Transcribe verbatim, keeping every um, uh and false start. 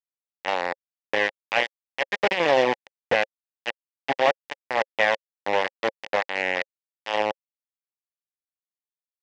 Uh, I, everybody knows that what right now